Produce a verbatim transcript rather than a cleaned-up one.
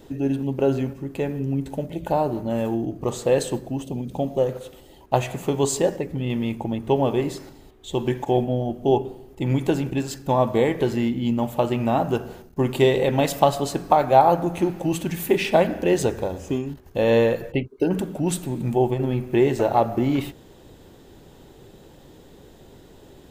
empreendedorismo no Brasil, porque é muito complicado, né? O processo, o custo é muito complexo. Acho que foi você até que me, me comentou uma vez sobre como, pô, tem muitas empresas que estão abertas e, e não fazem nada, porque é mais fácil você pagar do que o custo de fechar a empresa, cara. Sim. É, tem tanto custo envolvendo uma empresa, abrir